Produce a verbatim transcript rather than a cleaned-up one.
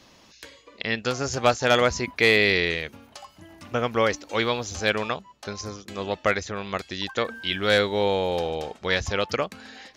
Entonces va a ser algo así que... Por ejemplo, esto. Hoy vamos a hacer uno. Entonces nos va a aparecer un martillito y luego voy a hacer otro.